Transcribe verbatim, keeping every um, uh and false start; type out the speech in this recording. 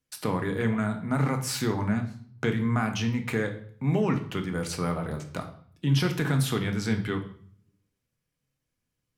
Storia è una narrazione per immagini che è molto diversa dalla realtà. In certe canzoni, ad esempio,